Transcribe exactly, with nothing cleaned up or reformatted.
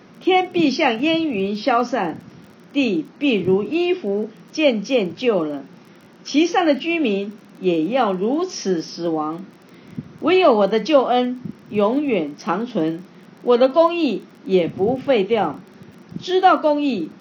天必像烟云消散，地必如衣服渐渐旧了，其上的居民也要如此死亡。唯有我的救恩永远长存，我的公义也不废掉。知道公义